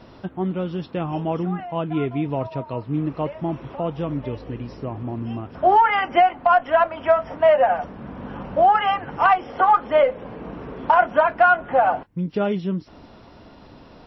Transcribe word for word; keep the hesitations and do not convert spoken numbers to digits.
Անհրաժեշտ է համարում Ալիևի վարչակազմի նկատմամբ պատժամիջոցների սահմանումը։ Ուր են ձեր պատժամիջոցները, ուր են այսօր ձեր արձագանքը։ Մինչ այժմ